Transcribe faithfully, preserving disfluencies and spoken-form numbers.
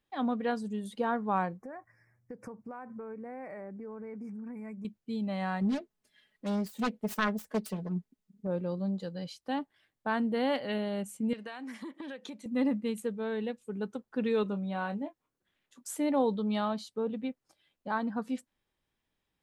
ama biraz rüzgar vardı ve toplar böyle e, bir oraya bir buraya gitti yine yani. E, sürekli servis kaçırdım. Böyle olunca da işte ben de e, sinirden raketi neredeyse böyle fırlatıp kırıyordum yani. Çok sinir oldum ya. İşte böyle bir yani hafif